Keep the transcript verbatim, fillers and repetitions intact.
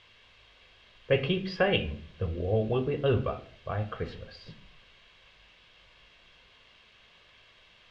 They keep saying the war will be over by Christmas.